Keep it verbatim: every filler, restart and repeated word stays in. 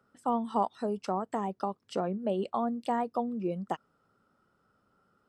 放學去咗大角嘴美安街公園等